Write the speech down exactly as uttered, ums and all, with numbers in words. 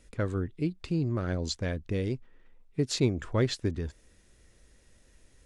covered eighteen miles that day. It seemed twice the distance.